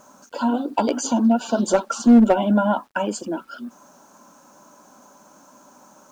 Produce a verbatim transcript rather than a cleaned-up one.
Karl Alexander von Sachsen-Weimar-Eisenach.